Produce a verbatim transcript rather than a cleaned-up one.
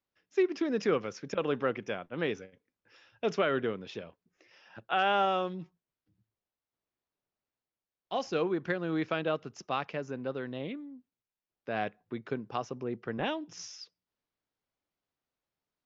See, between the two of us, we totally broke it down. Amazing. That's why we're doing the show. Um, also, we apparently we find out that Spock has another name that we couldn't possibly pronounce.